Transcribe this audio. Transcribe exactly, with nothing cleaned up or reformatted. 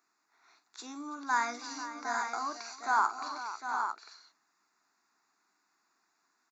Jim likes the old dog.